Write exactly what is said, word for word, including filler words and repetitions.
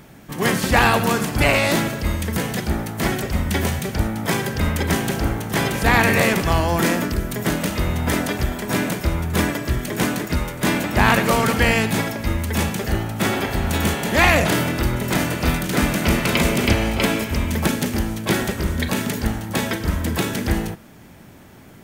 Wish I was dead. Saturday morning, gotta go to bed. Yeah.